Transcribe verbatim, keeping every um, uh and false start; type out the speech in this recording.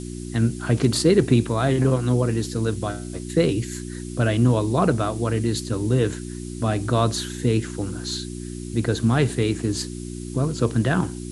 And I could say to people, I don't know what it is to live by faith, but I know a lot about what it is to live by God's faithfulness, because my faith is, well, it's up and down.